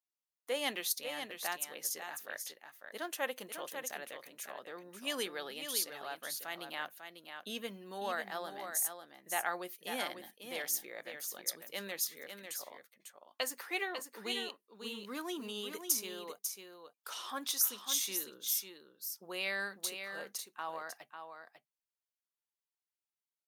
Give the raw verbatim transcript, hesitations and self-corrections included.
They understand, they understand that that's wasted, that that's effort. wasted effort. They don't try to control things out of their control. They're control. really, really, really interested, really however, interested, in finding however, out, finding out even more, even elements, more elements that are within, that are within their sphere of their influence, sphere within, their sphere, within their sphere of control. As a creator, As a creator we, we really we need, really to, need to consciously, consciously choose, choose where, where to put, to put our, our